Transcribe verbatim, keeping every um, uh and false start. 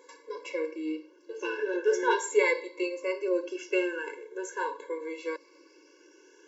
not charity, but uh, those kind of C I P things, then they will give them like those kind of provision.